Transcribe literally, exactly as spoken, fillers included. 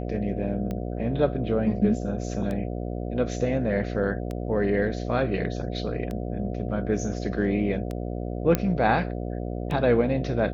to any of them. I ended up enjoying mm-hmm. business, and I ended up staying there for four years, five years actually, and, and did my business degree. And looking back, had I went into that